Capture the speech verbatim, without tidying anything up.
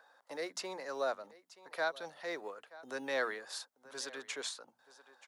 In eighteen eleven, Captain Heywood, the Nereus, visited Tristan.